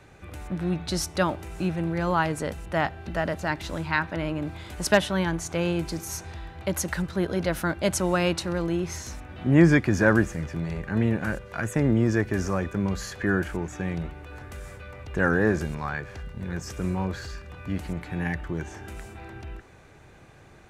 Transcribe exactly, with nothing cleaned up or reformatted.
We just don't even realize it, that, that it's actually happening, and especially on stage, it's, it's a completely different, it's a way to release. Music is everything to me. I mean, I, I think music is like the most spiritual thing there is in life. You know, it's the most you can connect with